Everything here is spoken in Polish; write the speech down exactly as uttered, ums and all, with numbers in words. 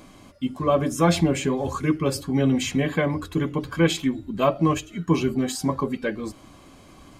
I kulawiec zaśmiał się ochryple stłumionym śmiechem, który podkreślił udatność i pożywność smakowitego